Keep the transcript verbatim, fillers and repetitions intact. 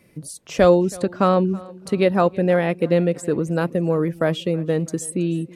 chose to come to get help in their academics, it was nothing more refreshing than to see